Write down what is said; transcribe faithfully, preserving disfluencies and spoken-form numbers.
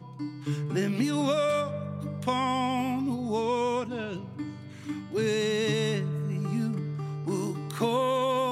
Let me walk upon the water with you. Will call